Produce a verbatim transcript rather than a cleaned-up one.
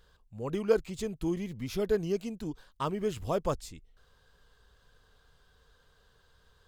Modular kitchen তৈরির বিষয়টা নিয়ে কিন্তু আমি বেশ ভয় পাচ্ছি।